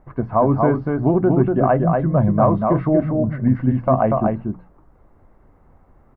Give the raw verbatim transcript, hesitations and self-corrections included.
des Hauses wurde durch die Eigentümer hinausgeschoben und schließlich vereitelt.